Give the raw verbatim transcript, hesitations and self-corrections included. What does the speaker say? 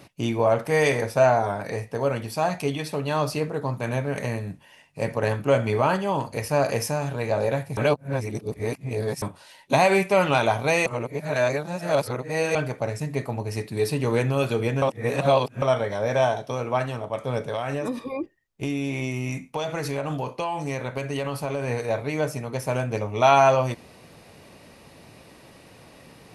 Igual que, o sea, este, bueno, yo sabes que yo he soñado siempre con tener en, eh, por ejemplo, en mi baño, esa, esas regaderas que luego, las he visto en la- las redes, o lo que es regaderas de basura que que parecen que como que si estuviese lloviendo, lloviendo, te deja la regadera, todo el baño, en la parte donde te bañas. Ujú. Y puedes presionar un botón y de repente ya no sale de, de arriba, sino que salen de los lados.